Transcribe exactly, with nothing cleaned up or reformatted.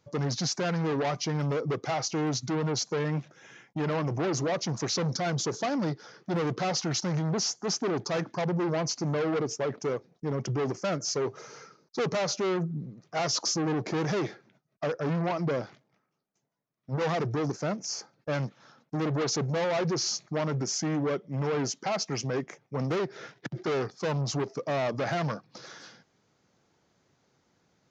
and he's just standing there watching, and the, the pastor's doing his thing, you know, and the boy's watching for some time. So finally, you know, the pastor's thinking, this this little tyke probably wants to know what it's like to, you know, to build a fence. So so the pastor asks the little kid, hey, are, are you wanting to know how to build a fence? And the little boy said, no, I just wanted to see what noise pastors make when they hit their thumbs with uh, the hammer.